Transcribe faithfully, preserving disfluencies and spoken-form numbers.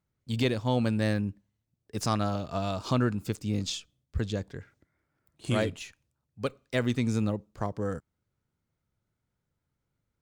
you get it home and then it's on a, a one hundred fifty inch projector. Huge. Right? But everything's in the proper